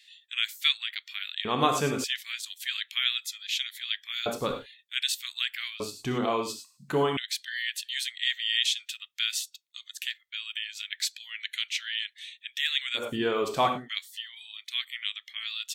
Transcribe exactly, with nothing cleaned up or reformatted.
and I felt like a pilot. You know, I'm not saying that C F Is don't feel like pilots or they shouldn't feel like pilots, but I just felt like I was doing, I was going to experience and using aviation to the best of its capabilities and exploring the country and, and dealing with F B Os, talking about fuel and talking to other pilots